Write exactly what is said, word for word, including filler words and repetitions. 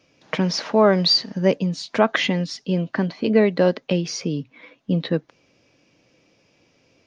transforms the instructions in configure dot A C into a